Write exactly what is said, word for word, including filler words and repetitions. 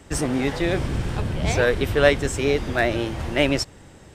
It's on YouTube. Okay. So if you like to see it, my name is